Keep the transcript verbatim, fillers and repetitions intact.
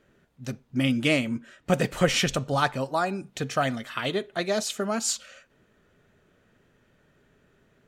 the main game, but they pushed just a black outline to try and like hide it, I guess, from us.